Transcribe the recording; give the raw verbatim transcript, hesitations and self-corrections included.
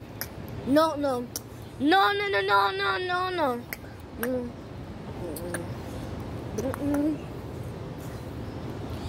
No, no. No, no, no, no, no, no, no. Mm. Mm. Mm.